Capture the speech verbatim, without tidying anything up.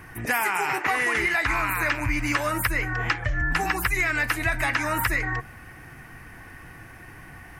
Sikukupapulila yonse mubili yonse Kumusia na chilaka yonse